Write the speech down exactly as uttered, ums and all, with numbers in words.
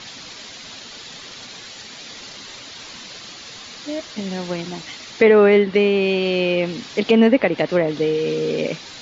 Era buena. Pero el de. El que no es de caricatura, el de.